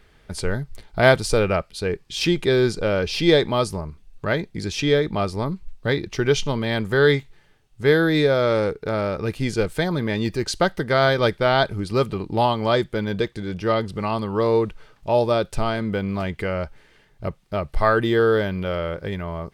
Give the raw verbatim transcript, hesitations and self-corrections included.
answer. I have to set it up. Say, Sheikh is a Shiite Muslim, right? He's a Shiite Muslim, right? A traditional man, very, very, uh, uh, like he's a family man. You'd expect a guy like that who's lived a long life, been addicted to drugs, been on the road all that time, been like a, a, a partier and, uh, you know,